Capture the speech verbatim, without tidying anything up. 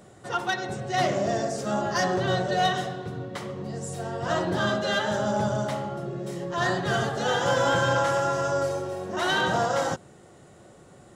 Somebody today, yes, another, yes, another, another.